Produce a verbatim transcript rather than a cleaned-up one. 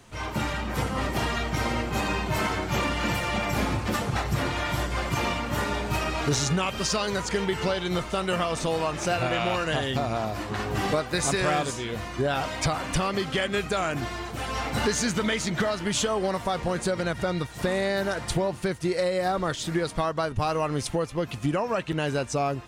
This is not the song that's going to be played in the Thunder household on Saturday morning. But this I'm is... I'm proud of you. Yeah, T- Tommy getting it done. This is the Mason Crosby Show, one oh five point seven F M, The Fan, twelve fifty A M. Our studio is powered by the Potawatomi Sportsbook. If you don't recognize that song,